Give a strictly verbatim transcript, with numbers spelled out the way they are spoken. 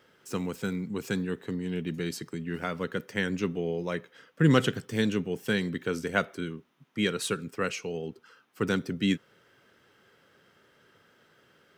Some within within your community, basically, you have like a tangible, like pretty much like a tangible thing, because they have to be at a certain threshold for them to be.